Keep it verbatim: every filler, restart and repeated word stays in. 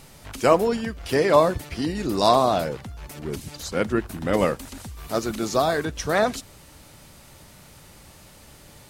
W K R P Live with Cedric Miller has a desire to trans-